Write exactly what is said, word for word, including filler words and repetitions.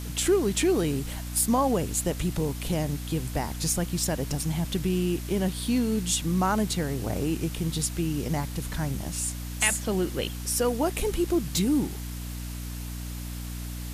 truly, truly small ways that people can give back. Just like you said, it doesn't have to be in a huge monetary way. It can just be an act of kindness. Absolutely. So what can people do